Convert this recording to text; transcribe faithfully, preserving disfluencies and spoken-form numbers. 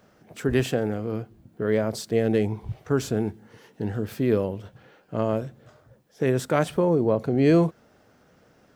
tradition of a very outstanding person in her field. Uh, Theta Skotchpole, we welcome you.